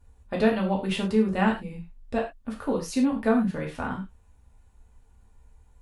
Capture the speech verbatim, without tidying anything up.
I don't know what we shall do without you, but of course you're not going very far.